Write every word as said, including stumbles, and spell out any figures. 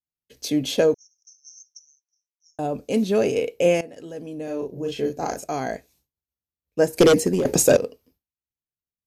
to choke. Um, enjoy it and let me know what your thoughts are. Let's get into the episode.